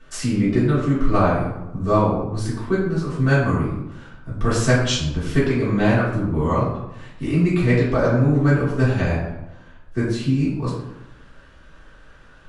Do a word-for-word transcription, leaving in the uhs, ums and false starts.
Celie did not reply, though with the quickness of memory and perception befitting a man of the world, he indicated by a movement of the head that he was